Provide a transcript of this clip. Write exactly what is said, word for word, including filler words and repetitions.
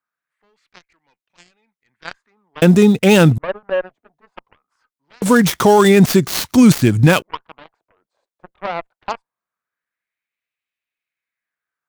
Full spectrum of planning, investing, lending, and money management disciplines. Leverage Corient's exclusive network of experts to craft